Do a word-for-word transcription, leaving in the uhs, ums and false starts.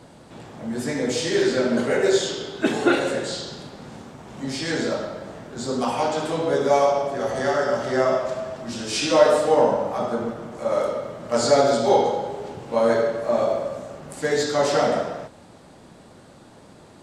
And you think of Shiism, the greatest book of ethics in Shiism is the Mahajjatul Bayda fi Ihya al-Ahya, which is a Shiite form of the uh, Ghazali's book by uh, Faiz Kashani.